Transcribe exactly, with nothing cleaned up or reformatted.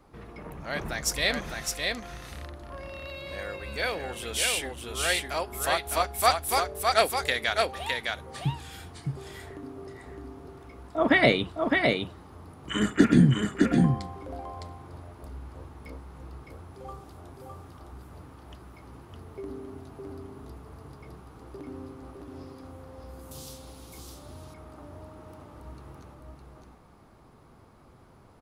Alright, thanks game. Right, thanks game. There we go. We'll just go. shoot we'll just right. Shoot oh, fuck, right. fuck, fuck, fuck, fuck. Oh, fuck. Okay, I got it. Oh, okay, I got it. Oh, hey. Oh, hey.